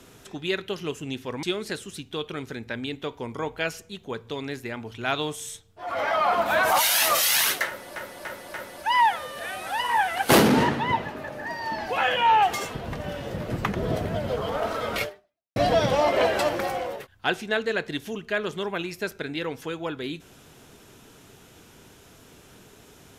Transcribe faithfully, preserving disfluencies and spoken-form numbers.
Descubiertos los uniformados, se suscitó otro enfrentamiento con rocas y cuetones de ambos lados. Al final de la trifulca, los normalistas prendieron fuego al vehículo.